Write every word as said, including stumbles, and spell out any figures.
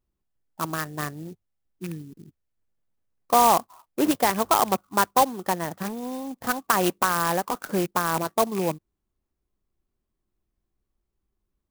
ประมาณนั้นอืมก็วิธีการเขาก็เอามามาต้มกันอ่ะทั้งทั้งไตปลาแล้วก็เคยปลามาต้มรวม